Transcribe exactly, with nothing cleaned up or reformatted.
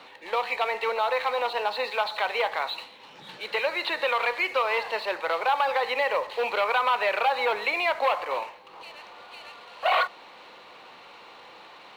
Lógicamente una oreja menos en las islas cardíacas. Y te lo he dicho y te lo repito, este es el programa El Gallinero, un programa de Radio Línea cuatro.